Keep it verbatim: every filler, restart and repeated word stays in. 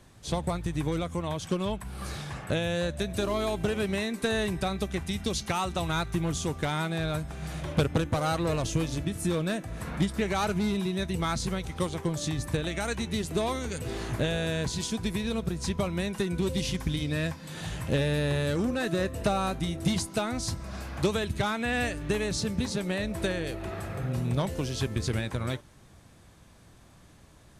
So quanti di voi la conoscono. Eh, tenterò brevemente, intanto che Tito scalda un attimo il suo cane per prepararlo alla sua esibizione, di spiegarvi in linea di massima in che cosa consiste. Le gare di This Dog eh, si suddividono principalmente in due discipline. Eh, una è detta di distance, dove il cane deve semplicemente, non così semplicemente, non è